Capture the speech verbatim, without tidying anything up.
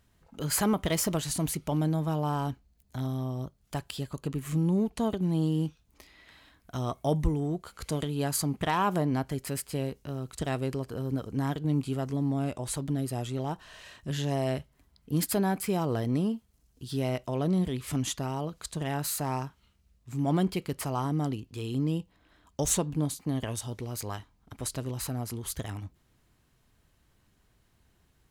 sama pre seba, že som si pomenovala uh, taký ako keby vnútorný uh, oblúk, ktorý ja som práve na tej ceste, uh, ktorá vedla uh, Národným divadlom mojej osobnej zažila, že inscenácia Leny je o Leni Riefenstahl, ktorá sa v momente, keď sa lámali dejiny, osobnostne rozhodla zle a postavila sa na zlú stranu.